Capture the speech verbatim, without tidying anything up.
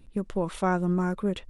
Your poor father, Margaret.